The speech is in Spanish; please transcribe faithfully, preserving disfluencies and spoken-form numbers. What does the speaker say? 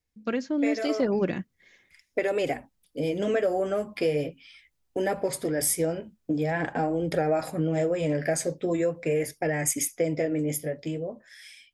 Por eso no estoy Pero, segura. pero mira, eh, número uno, que una postulación ya a un trabajo nuevo y en el caso tuyo, que es para asistente administrativo.